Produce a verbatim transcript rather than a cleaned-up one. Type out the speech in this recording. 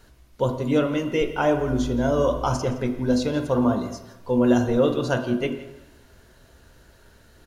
Posteriormente ha evolucionado hacia especulaciones formales, como las de otros arquitectos.